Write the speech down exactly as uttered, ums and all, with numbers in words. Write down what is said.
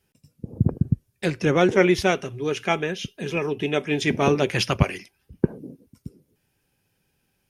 El treball realitzat amb dues cames és la rutina principal d'aquest aparell.